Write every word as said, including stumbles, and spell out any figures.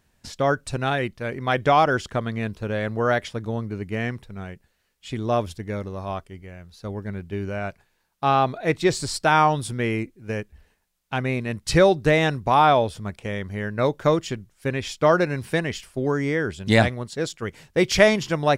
Start tonight. Uh, my daughter's coming in today, and we're actually going to the game tonight. She loves to go to the hockey game, so we're going to do that. Um, it just astounds me that, I mean, until Dan Biles came here, no coach had finished, started and finished four years in yeah. Penguins history. They changed him like